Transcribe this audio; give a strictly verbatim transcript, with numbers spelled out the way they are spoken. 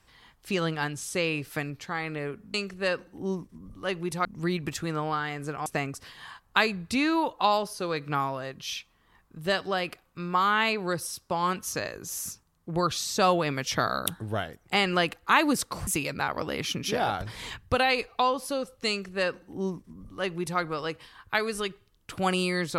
feeling unsafe and trying to think that, like we talked, read between the lines and all things. I do also acknowledge that, like, my responses were so immature. Right. And, like, I was crazy in that relationship. Yeah. But I also think that, like we talked about, like, I was, like, twenty years